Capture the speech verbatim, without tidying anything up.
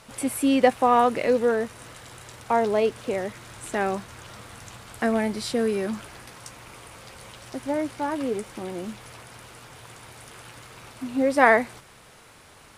to see the fog over our lake here, so I wanted to show you. It's very foggy this morning. And here's our